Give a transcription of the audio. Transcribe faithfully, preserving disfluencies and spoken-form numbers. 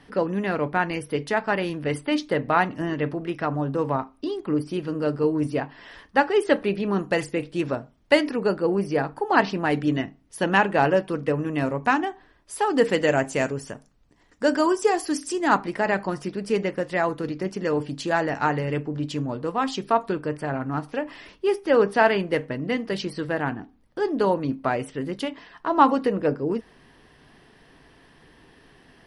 că Uniunea Europeană este cea care investește bani în Republica Moldova, inclusiv în Găgăuzia. Dacă e să privim în perspectivă, pentru Găgăuzia, cum ar fi mai bine? Să meargă alături de Uniunea Europeană sau de Federația Rusă? Găgăuzia susține aplicarea Constituției de către autoritățile oficiale ale Republicii Moldova și faptul că țara noastră este o țară independentă și suverană. În două mii paisprezece am avut în Găgăuzia